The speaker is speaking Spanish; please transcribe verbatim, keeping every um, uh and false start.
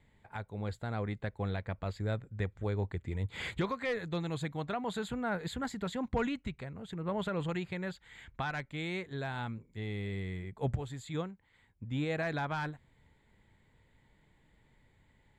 a como están ahorita con la capacidad de fuego que tienen. Yo creo que donde nos encontramos es una es una situación política, ¿no? Si nos vamos a los orígenes, para que la eh, oposición diera el aval